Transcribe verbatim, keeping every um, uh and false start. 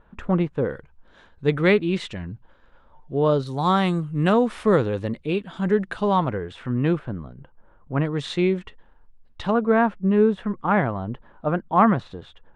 twenty-third, the Great Eastern was lying no further than eight hundred kilometers from Newfoundland when it received telegraphed news from Ireland of an armistice